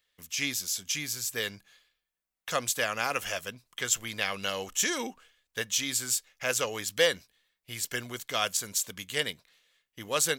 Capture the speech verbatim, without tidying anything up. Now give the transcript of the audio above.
of Jesus. So Jesus then comes down out of heaven, because we now know, too, that Jesus has always been. He's been with God since the beginning. He wasn't